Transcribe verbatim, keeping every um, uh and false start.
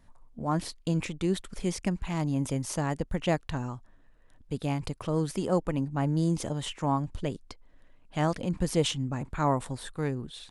once introduced with his companions inside the projectile, began to close the opening by means of a strong plate, held in position by powerful screws.